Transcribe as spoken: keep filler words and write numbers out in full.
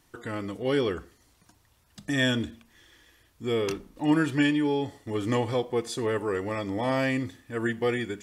on the oiler. And the owner's manual was no help whatsoever. I went online, everybody that